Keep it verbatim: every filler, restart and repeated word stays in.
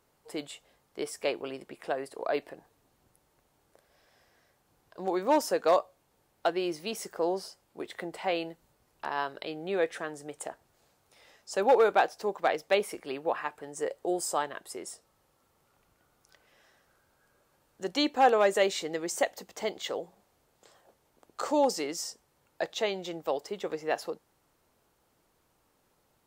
voltage, this gate will either be closed or open. And what we've also got are these vesicles which contain um, a neurotransmitter. So what we're about to talk about is basically what happens at all synapses. The depolarization, the receptor potential, causes a change in voltage. Obviously that's what